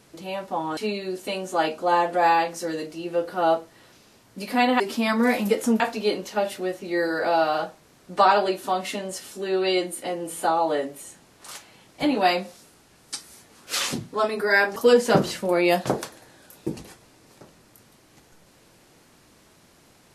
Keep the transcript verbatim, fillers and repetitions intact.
tampon to things like Glad Rags or the Diva Cup. You kind of have the camera and get some. You have to get in touch with your uh, bodily functions, fluids, and solids. Anyway, let me grab close-ups for you.